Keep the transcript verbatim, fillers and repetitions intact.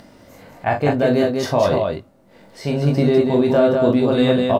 একের দাগে ছয়। সিন্ধু তীরের কবিতার কবি হলেন